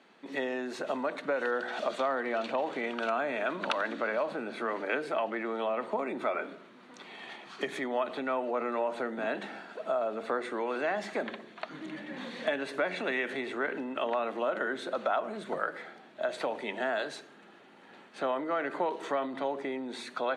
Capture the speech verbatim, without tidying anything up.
is a much better authority on Tolkien than I am, or anybody else in this room is. I'll be doing a lot of quoting from it. If you want to know what an author meant, uh, the first rule is ask him. And especially if he's written a lot of letters about his work, as Tolkien has. So I'm going to quote from Tolkien's collection.